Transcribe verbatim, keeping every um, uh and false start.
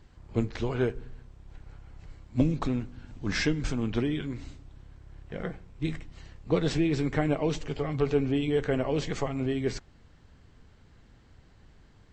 Und Leute munkeln und schimpfen und reden. Ja, die Gottes Wege sind keine ausgetrampelten Wege, keine ausgefahrenen Wege.